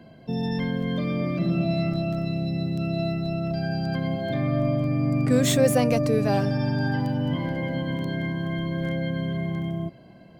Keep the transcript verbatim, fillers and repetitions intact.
Külső zengetővel